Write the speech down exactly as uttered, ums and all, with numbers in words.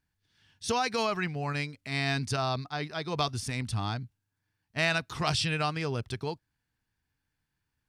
So I go every morning, and um, I, I go about the same time, and I'm crushing it on the elliptical.